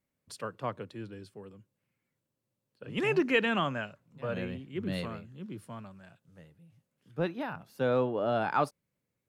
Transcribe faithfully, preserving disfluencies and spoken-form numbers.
start Taco Tuesdays for them. So you need to get in on that, yeah, buddy. Maybe. You'd be maybe. fun. You'd be fun on that. Maybe. But yeah, so uh, outside